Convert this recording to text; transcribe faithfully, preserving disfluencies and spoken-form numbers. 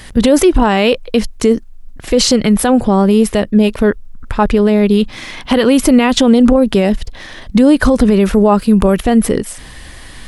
But Josie Pye, if deficient in some qualities that make for popularity, had at least a natural and inborn gift, duly cultivated for walking board fences.